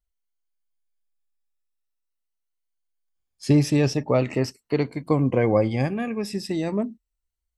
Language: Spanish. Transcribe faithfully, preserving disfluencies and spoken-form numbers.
Sí, sí, ya sé cuál, que es, creo que con Reguayana, algo así se llaman.